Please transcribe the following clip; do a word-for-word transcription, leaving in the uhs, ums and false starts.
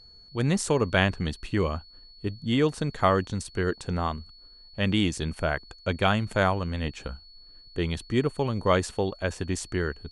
When this sort of bantam is pure, it yields in courage and spirit to none, and is, in fact, a game fowl in miniature, being as beautiful and graceful as it is spirited.